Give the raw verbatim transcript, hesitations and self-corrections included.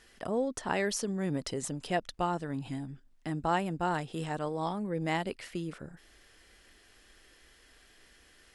Old tiresome rheumatism kept bothering him, and by and by he had a long rheumatic fever.